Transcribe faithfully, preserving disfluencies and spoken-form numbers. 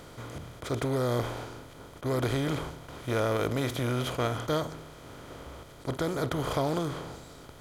Så du er, du er det hele? Jeg er mest jyde, tror jeg. Ja. Hvordan er du havnet